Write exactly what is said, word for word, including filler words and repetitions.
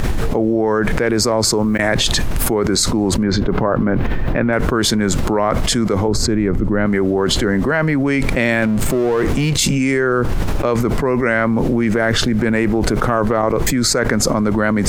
award that is also matched for the school's music department. And that person is brought to the host city of the Grammy Awards during Grammy Week. And for each year of the program, we've actually been able to carve out a few seconds on the Grammy